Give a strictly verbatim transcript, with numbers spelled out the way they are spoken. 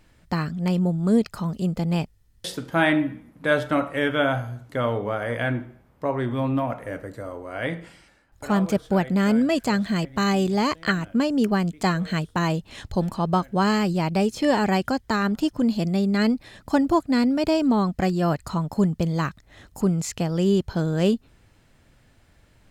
ต่างในมุมมืดของอินเทอร์เน็ต The pain does not ever go away and probably will not ever go away ความเจ็บปวดนั้นไม่จางหายไปและอาจไม่มีวันจางหายไปผมขอบอกว่าอย่าได้เชื่ออะไรก็ตามที่คุณเห็นในนั้นคนพวกนั้นไม่ได้มองประโยชน์ของคุณเป็นหลักคุณสแกลลี่เผย